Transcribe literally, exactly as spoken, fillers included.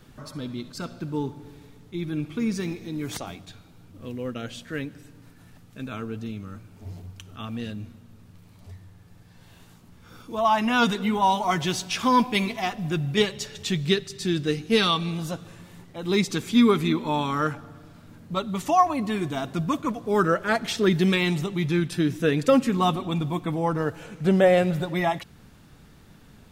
may be acceptable, even pleasing in your sight, O Lord, our strength and our Redeemer. Amen. Well, I know that you all are just chomping at the bit to get to the hymns. At least a few of you are. But before we do that, the Book of Order actually demands that we do two things. Don't you love it when the Book of Order demands that we actually